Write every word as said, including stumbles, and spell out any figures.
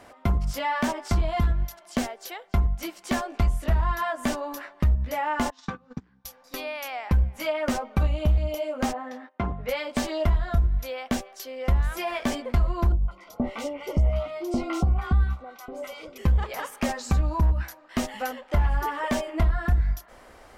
Чаче, чаче, девчонки сразу пляшут. Yeah. Дело было вечером, вечером. Все идут вечером. Я скажу вам тайна.